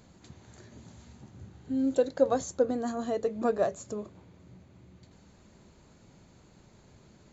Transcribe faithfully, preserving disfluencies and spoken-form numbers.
только вас вспоминала это к богатству